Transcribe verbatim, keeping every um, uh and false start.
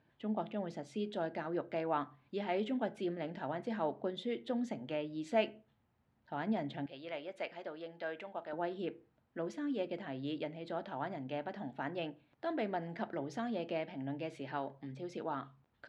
中國將會實施再教育計劃，以喺中國佔領台灣之後灌輸忠誠嘅意識。台灣人長期以嚟一直喺度應對中國嘅威脅。盧生野嘅提議引起咗台灣人嘅不同反應。當被問及盧生野嘅評論嘅時候，吳釗燮話：